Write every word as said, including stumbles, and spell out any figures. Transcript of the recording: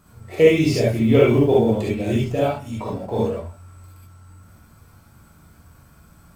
Heidi se afilió al grupo como tecladista y como coro.